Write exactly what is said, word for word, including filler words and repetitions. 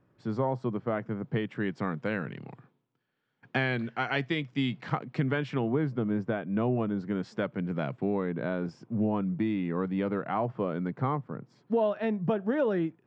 This is also the fact that the Patriots aren't there anymore. And I, I think the co- conventional wisdom is that no one is going to step into that void as one B or the other alpha in the conference. Well, and but really,